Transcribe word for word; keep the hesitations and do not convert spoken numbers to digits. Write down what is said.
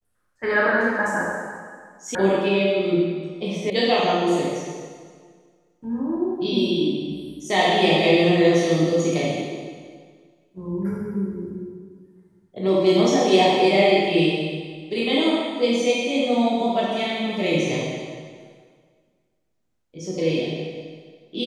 Sería la planificación. Porque mm, este, yo trabajo en un sexo Mm, y sabía que había una relación tóxica allí. mm, Lo que no sabía era de que, primero pensé que no compartían la misma creencia, eso creía.